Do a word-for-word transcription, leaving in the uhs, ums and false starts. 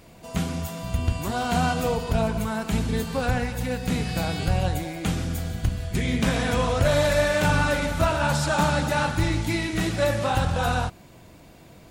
Μα άλλο πράγμα την τρυπάει και τη χαλάει. Είναι ωραία η θάλασσα γιατί κινείται πάντα.